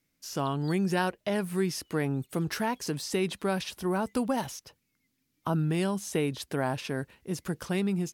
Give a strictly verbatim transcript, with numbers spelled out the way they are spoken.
Song rings out every spring from tracts of sagebrush throughout the West. A male sage thrasher is proclaiming his